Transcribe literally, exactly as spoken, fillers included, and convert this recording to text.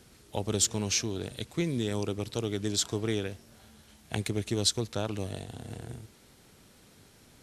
opere sconosciute, e quindi è un repertorio che deve scoprire, anche per chi va a ascoltarlo. È